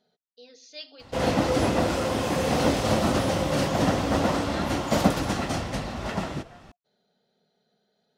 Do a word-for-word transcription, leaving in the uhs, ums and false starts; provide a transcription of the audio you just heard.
In seguito